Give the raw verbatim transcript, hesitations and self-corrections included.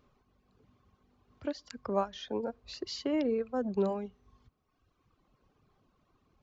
простоквашино все серии в одной